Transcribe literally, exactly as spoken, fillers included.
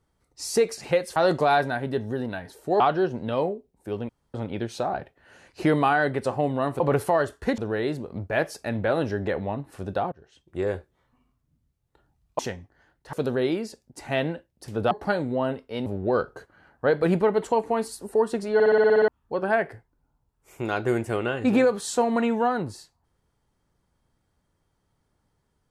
Six hits. Tyler Glasnow, he did really nice. Four Dodgers, no fielding on either side. Kiermaier gets a home run. For, but as far as pitch, the Rays, Betts and Bellinger get one for the Dodgers. Yeah. For the Rays, ten to the Dodgers. four point one in work, right? But he put up a twelve point four six E R A. What the heck? Not doing so nice. He gave up so many runs.